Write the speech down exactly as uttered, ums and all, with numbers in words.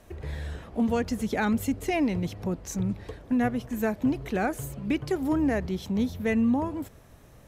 und wollte sich abends die Zähne nicht putzen. Und da habe ich gesagt, Niklas, bitte wunder dich nicht, wenn morgen